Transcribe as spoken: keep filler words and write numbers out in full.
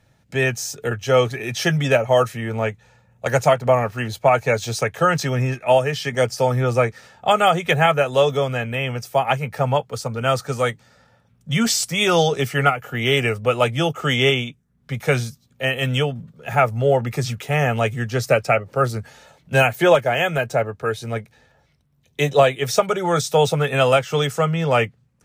bits or jokes. It shouldn't be that hard for you. And like, like I talked about on a previous podcast, just like Currency, when he all his shit got stolen, he was like, oh no, he can have that logo and that name. It's fine. I can come up with something else. Cause like you steal if you're not creative, but like you'll create because, and, and you'll have more because you can, like you're just that type of person. And I feel like I am that type of person. Like it, like if somebody were to steal something intellectually from me, like